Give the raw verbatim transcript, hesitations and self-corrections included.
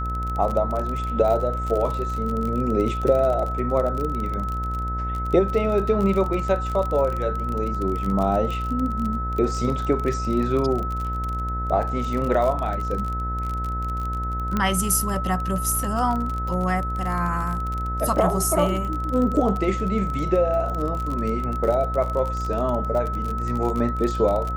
a dar mais uma estudada forte assim, no inglês para aprimorar meu nível. Eu tenho, eu tenho um nível bem satisfatório já de inglês hoje, mas uhum. eu sinto que eu preciso atingir um grau a mais, sabe? Mas isso é pra profissão ou é pra... É só pra, pra você? Pra um contexto de vida amplo mesmo, pra, pra profissão, pra vida, desenvolvimento pessoal.